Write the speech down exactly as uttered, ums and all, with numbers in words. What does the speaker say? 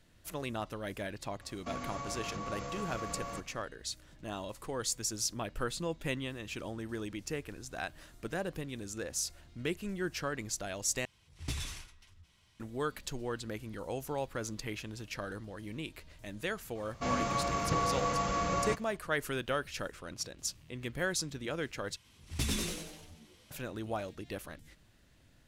Definitely not the right guy to talk to about composition, but I do have a tip for charters. Now, of course, this is my personal opinion and should only really be taken as that, but that opinion is this: making your charting style stand and work towards making your overall presentation as a charter more unique, and therefore more interesting as a result. Take my Cry for the Dark chart, for instance. In comparison to the other charts, definitely wildly different.